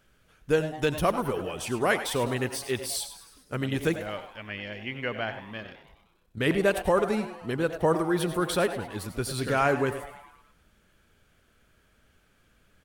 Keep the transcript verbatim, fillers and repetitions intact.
than than Tuberville was. You're right. So I mean, it's it's. I mean, you think? Go, I mean, yeah, you can go back a minute. Maybe that's part of the maybe that's part of the reason for excitement is that this is a guy with